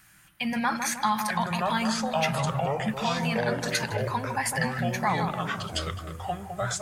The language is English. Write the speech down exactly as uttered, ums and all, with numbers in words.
In the months after occupying Portugal, Napoleon undertook the conquest and control